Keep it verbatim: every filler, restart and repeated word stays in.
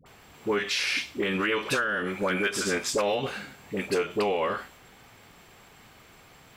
which in real term, when this is installed into the door,